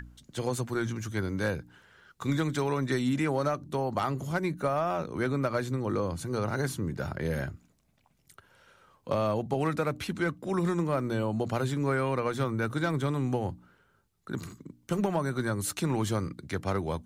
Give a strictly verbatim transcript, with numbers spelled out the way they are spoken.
적어서 보내주면 좋겠는데, 긍정적으로 이제 일이 워낙 또 많고 하니까 외근 나가시는 걸로 생각을 하겠습니다. 예. 아, 오빠 오늘따라 피부에 꿀 흐르는 것 같네요. 뭐 바르신 거요? 라고 하셨는데, 그냥 저는 뭐, 그냥 평범하게 그냥 스킨 로션 이렇게 바르고 왔고,